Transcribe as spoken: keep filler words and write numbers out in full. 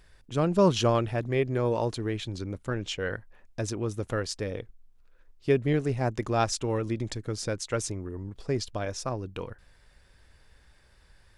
Jean Valjean had made no alterations in the furniture, as it was the first day. He had merely had the glass door leading to Cosette's dressing room replaced by a solid door.